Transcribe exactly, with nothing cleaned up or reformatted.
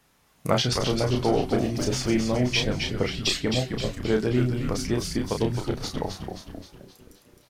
Наша страна готова поделиться своим научным и практическим опытом в преодолении последствий подобных катастроф.